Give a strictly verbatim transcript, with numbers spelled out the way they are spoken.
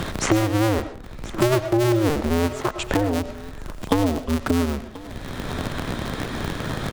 Save you, all for me, with such peril, all are gone.